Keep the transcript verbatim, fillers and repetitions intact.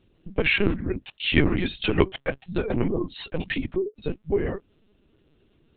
the children curious to look at the animals and people that were